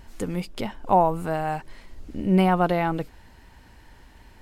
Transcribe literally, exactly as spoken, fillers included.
mycket av eh, nedvärderande